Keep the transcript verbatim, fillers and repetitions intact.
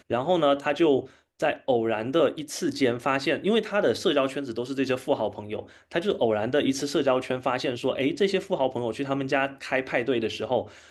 然后呢，他就在偶然的一次间发现，因为他的社交圈子都是这些富豪朋友，他就偶然的一次社交圈发现说，哎，这些富豪朋友去他们家开派对的时候，